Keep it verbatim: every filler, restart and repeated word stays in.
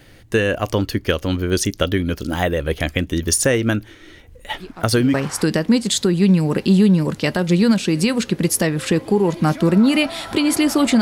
Det, att de tycker att de behöver sitta dygnet. Nej, det är väl kanske inte i och för sig, men alltså, стоит отметить, что юниоры и юниорки, а также юноши и девушки, представившие курорт на турнире, принесли Сочи